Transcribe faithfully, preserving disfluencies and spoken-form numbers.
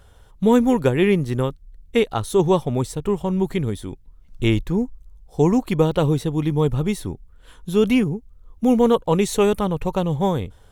মই মোৰ গাড়ীৰ ইঞ্জিনত এই আচহুৱা সমস্যাটোৰ সন্মুখীন হৈছোঁ। এইটো সৰু কিবা এটা হৈছে বুলি মই ভাবিছোঁ যদিও মোৰ মনত অনিশ্চয়তা নথকা নহয়।